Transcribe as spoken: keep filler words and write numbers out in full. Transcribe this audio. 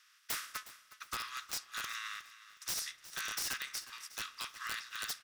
about um, the settings of the operator